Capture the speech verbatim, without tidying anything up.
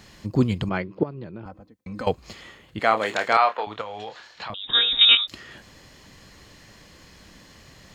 官員同埋軍人咧係發出警告。而家為大家報道頭。